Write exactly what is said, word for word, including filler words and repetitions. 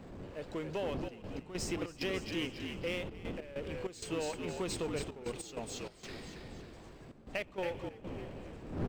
eh, coinvolti in questi progetti e eh, in, questo, in questo percorso. Ecco,